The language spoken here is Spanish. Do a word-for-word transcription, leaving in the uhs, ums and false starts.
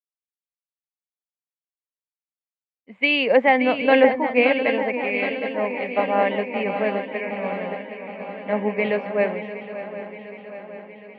Sí, o sea, no no los jugué, pero sé que eso, pues, pasaba en los videojuegos, pero no no no jugué los juegos.